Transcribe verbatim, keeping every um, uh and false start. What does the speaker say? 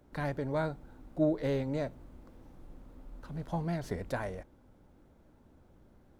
กลายเป็นว่ากูเองเนี่ยทำให้พ่อแม่เสียใจอ่ะ